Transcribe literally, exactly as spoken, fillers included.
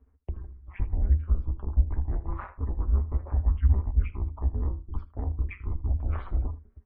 Jeśli chodzi o sterowanie sterowaniami, wprowadzimy również dodatkowe bezpłatne, czyli